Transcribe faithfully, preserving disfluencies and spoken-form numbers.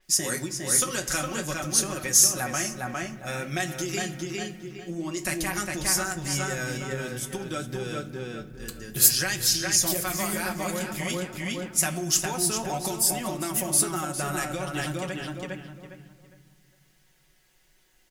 Oui, oui, sur le tramway, votre position reste la même, la même euh, malgré, malgré où on est à quarante pour cent des, euh, du taux de, de, de, de, de, de gens qui, qui sont favorables. Puis, puis, ça ne bouge pas, ça. On continue, on enfonce ça dans, dans la gorge des gens de Québec.